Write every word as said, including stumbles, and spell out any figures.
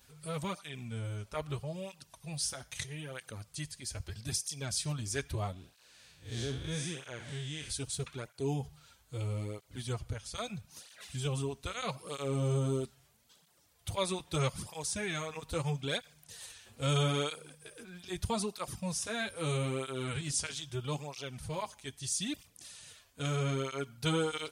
avoir une table ronde consacrée avec un titre qui s'appelle « Destination les étoiles ». J'ai le plaisir d'accueillir sur ce plateau euh, plusieurs personnes, plusieurs auteurs, euh, trois auteurs français et un auteur anglais. Euh, les trois auteurs français, euh, il s'agit de Laurent Genefort qui est ici, euh, de